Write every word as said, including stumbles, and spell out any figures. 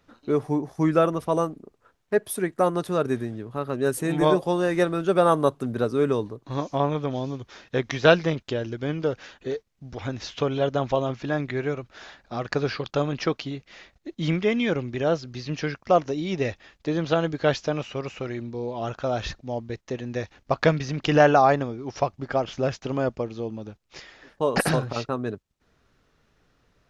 Ve huy- huylarını falan hep sürekli anlatıyorlar dediğin gibi. Kankam yani senin dediğin Va- konuya gelmeden önce ben anlattım biraz öyle oldu. Aha, anladım anladım. Ya güzel denk geldi. Benim de e, bu hani storylerden falan filan görüyorum. Arkadaş ortamın çok iyi. E, İmreniyorum biraz. Bizim çocuklar da iyi de. Dedim sana birkaç tane soru sorayım bu arkadaşlık muhabbetlerinde. Bakın bizimkilerle aynı mı? Ufak bir karşılaştırma yaparız olmadı. Sor, sor kankam benim.